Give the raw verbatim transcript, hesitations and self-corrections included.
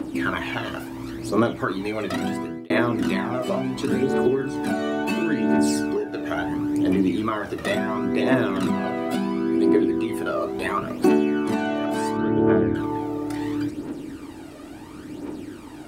kind of have. So on that part, you may want to do just the down, down up on each of those chords, or you can split the pattern and do the E minor with the down, down, up, and then go to the D for the up, down, up. Split the pattern.